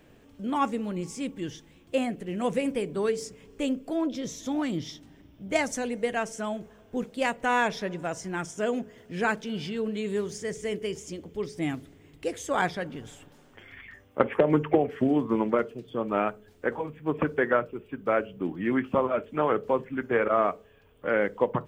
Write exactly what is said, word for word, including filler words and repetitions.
Nove municípios, entre noventa e dois, têm condições dessa liberação, porque a taxa de vacinação já atingiu o nível de sessenta e cinco por cento. O que, que o senhor acha disso? Vai ficar muito confuso, não vai funcionar. É como se você pegasse a cidade do Rio e falasse, não, eu posso liberar é, Copa,